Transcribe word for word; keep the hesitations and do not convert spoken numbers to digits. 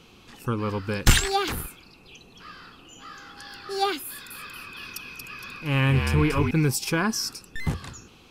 for a little bit. Yes. Yes. And can we open this chest?